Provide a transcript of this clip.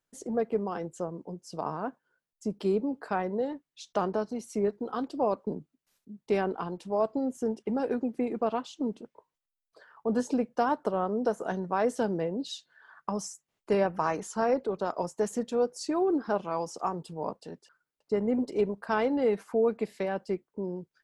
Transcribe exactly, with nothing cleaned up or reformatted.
immer gemeinsam, und zwar, sie geben keine standardisierten Antworten. Deren Antworten sind immer irgendwie überraschend. Und es liegt daran, dass ein weiser Mensch aus der Weisheit oder aus der Situation heraus antwortet. Der nimmt eben keine vorgefertigten